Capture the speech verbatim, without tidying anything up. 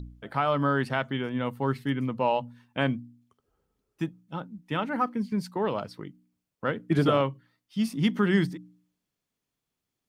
Kyler Murray's happy to, you know, force feed him the ball. And did uh, DeAndre Hopkins didn't score last week, right? He did so not. he's he produced